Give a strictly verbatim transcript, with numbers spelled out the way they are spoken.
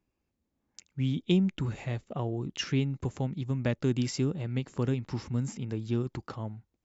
We aim to have our train perform even better this year and make further improvements in the year to come